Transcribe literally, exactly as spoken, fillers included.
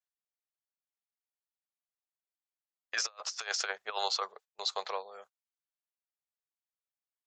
Exato, sim, sim. Ele não, só, não se controla. É.